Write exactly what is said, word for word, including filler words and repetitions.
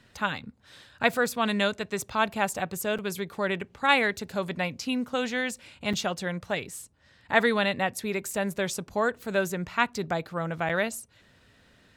time. I first want to note that this podcast episode was recorded prior to covid nineteen closures and shelter in place. Everyone at NetSuite extends their support for those impacted by coronavirus.